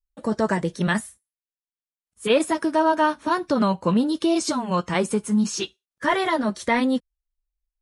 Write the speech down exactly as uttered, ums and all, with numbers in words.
ことができます。制作側がファンとのコミュニケーションを大切にし、彼らの期待に